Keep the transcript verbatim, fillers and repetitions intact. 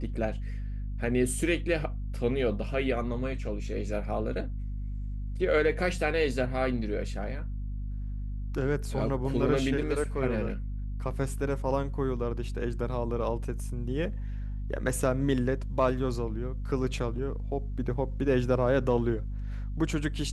taktikler. Hani sürekli tanıyor, daha iyi anlamaya çalışıyor ejderhaları. Ki öyle kaç tane ejderha indiriyor aşağıya. Evet, sonra ya, bunları şeylere koyuyorlar. Yani. Kafeslere falan koyuyorlardı işte ejderhaları alt etsin diye. Ya mesela millet balyoz alıyor, kılıç alıyor, hop bir de hop bir de ejderhaya dalıyor. Bu çocuk işte